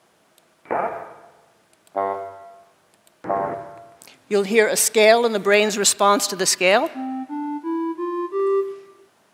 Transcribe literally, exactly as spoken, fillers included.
You'll hear a scale and the brain's response to the scale.